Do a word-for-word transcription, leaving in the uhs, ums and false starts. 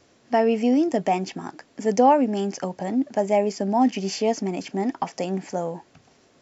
by reviewing the benchmark the door remains open but there is a more judicious management of the inflow